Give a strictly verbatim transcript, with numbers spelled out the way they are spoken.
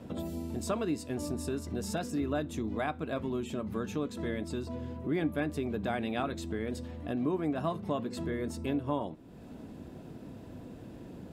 In some of these instances, necessity led to rapid evolution of virtual experiences, reinventing the dining out experience and moving the health club experience in-home.